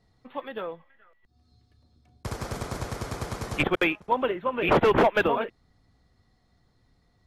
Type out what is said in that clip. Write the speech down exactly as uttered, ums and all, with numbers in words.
Top middle. He's weak. One minute, one minute. He's still top middle.